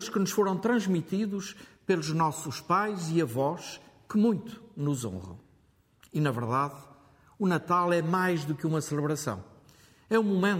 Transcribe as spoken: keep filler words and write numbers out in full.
que nos foram transmitidos pelos nossos pais e avós, que muito nos honram. E, na verdade, o Natal é mais do que uma celebração. É um momento